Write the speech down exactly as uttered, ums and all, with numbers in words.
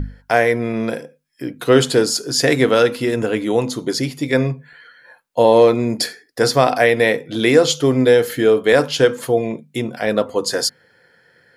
ein größtes Sägewerk hier in der Region zu besichtigen. Und das war eine Lehrstunde für Wertschöpfung in einer Prozess.